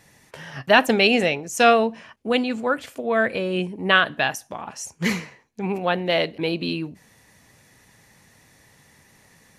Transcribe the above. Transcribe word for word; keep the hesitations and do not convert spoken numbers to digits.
That's amazing. So when you've worked for a not best boss, one that maybe